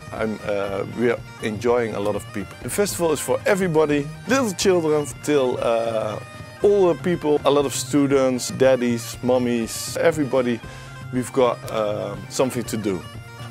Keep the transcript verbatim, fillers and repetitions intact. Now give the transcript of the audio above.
I'm, uh, we are enjoying a lot of people. The festival is for everybody, little children till uh, older people, a lot of students, daddies, mummies, everybody. We've got uh, something to do.